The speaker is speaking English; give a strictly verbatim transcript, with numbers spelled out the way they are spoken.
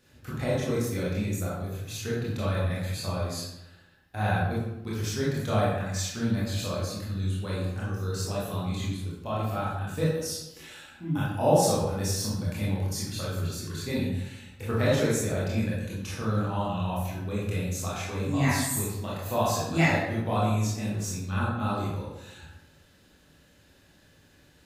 perpetuates the ideas that with restricted diet and exercise, uh, with, with restricted diet and extreme exercise, you can lose weight and reverse lifelong issues with body fat and fitness. Mm-hmm. And also, and this is something that came up with Super Size versus Super Skinny, it perpetuates the idea that you can turn on and off your weight gain slash weight loss yes. with like a faucet. Like yeah. Your body is endlessly malleable.